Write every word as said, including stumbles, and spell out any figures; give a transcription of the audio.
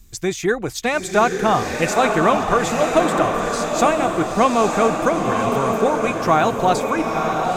This year with Stamps dot com. It's like your own personal post office. Sign up with promo code PROGRAM for a four-week trial plus free